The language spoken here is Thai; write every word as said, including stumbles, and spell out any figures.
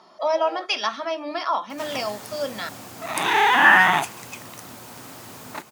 โอ้ยรถมันติดแล้วทำไมมึงไม่ออกให้มันเร็วขึ้นน่ะ